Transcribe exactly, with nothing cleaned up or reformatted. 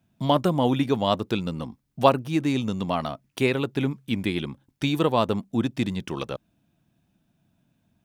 മതമൗലികവാദത്തിൽ നിന്നും വർഗ്ഗീയതയിൽ നിന്നുമാണ് കേരളത്തിലും ഇന്ത്യയിലും തീവ്രവാദം ഉരുത്തിരിഞ്ഞിട്ടുള്ളത്